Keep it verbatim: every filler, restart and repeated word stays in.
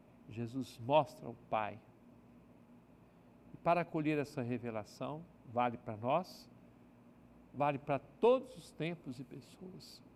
Jesus mostra o Pai. E para acolher essa revelação, vale para nós, vale para todos os tempos e pessoas.